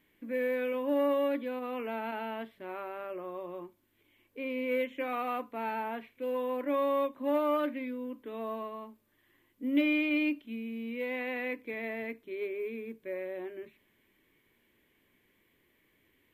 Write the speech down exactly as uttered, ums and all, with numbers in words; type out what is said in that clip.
Föl leszáll a, és a pásztorokhoz jut a, néki eke képen